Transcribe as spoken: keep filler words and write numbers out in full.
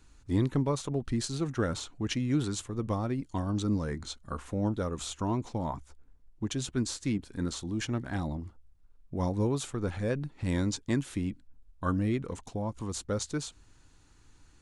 The incombustible pieces of dress, which he uses for the body, arms, and legs, are formed out of strong cloth, which has been steeped in a solution of alum, while those for the head, hands, and feet are made of cloth of asbestos,